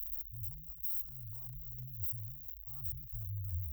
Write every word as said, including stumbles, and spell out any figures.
محمد صلی اللہ علیہ وسلم آخری پیغمبر ہیں۔